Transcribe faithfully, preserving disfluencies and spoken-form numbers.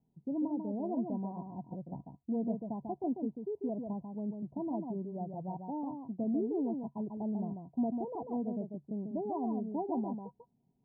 girma da yawan jama'a a Afirka. Legas ta kasance cibiyar kasuwanci ta Najeriya gaba ɗaya dalilin wasu alƙalma kuma tana ɗaya daga cikin birane goma masu